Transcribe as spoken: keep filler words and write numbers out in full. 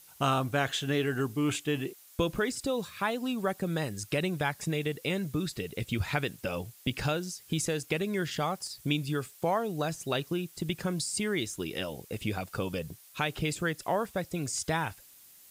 um, vaccinated or boosted. Beaupre still highly recommends getting vaccinated and boosted if you haven't, though, because he says getting your shots means you're far less likely to become seriously ill if you have COVID. High case rates are affecting staff